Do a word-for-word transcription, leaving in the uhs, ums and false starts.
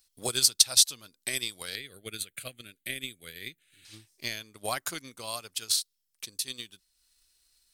what is a testament anyway, or what is a covenant anyway, mm-hmm. and why couldn't God have just continued to